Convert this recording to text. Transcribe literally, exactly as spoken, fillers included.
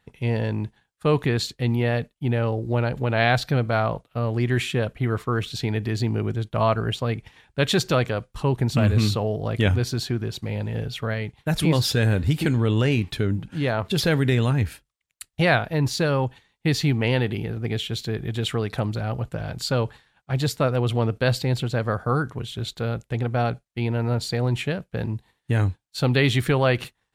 and focused. And yet, you know, when I, when I ask him about uh, leadership, he refers to seeing a Disney movie with his daughter. It's like, that's just like a poke inside mm-hmm. his soul. Like, yeah. this is who this man is, right? That's He's, well said. He can relate to yeah. just everyday life. Yeah. And so his humanity, I think it's just, it, it just really comes out with that. So I just thought that was one of the best answers I ever heard, was just uh, thinking about being on a sailing ship. And yeah, some days you feel like